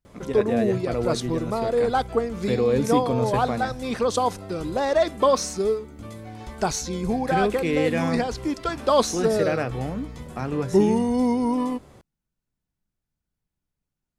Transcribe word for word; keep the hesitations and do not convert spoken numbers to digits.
Ya, ya, ya, paraguayo, trasformare l'acqua in vino. Pero él sí conoce España. Alla Microsoft, l'era il boss. T'assicura que, que era... lui ha scritto in dos. Puede ser Aragón, algo así. Uh.